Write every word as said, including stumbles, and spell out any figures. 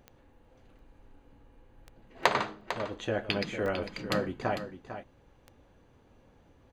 Gotta check, make sure I've already tightened.